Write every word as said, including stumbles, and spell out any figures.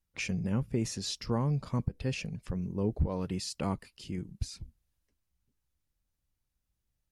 production now faces strong competition from low-quality stock cubes.